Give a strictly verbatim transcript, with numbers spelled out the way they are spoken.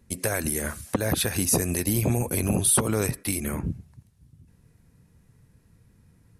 Italia: playas y senderismo en un solo destino.